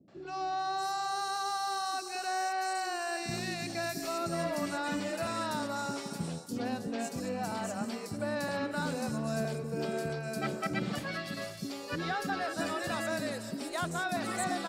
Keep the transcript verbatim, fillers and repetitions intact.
No creí que con una mirada sentenciara mi pena de muerte. Y ándale, señorita Félix, ya sabes que eres la